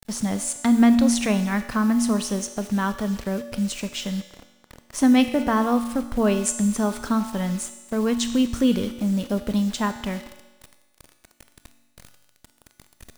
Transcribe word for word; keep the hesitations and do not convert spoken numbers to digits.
nervousness, and mental strain are common sources of mouth and throat constriction. So make the battle for poise and self-confidence, for which we pleaded in the opening chapter.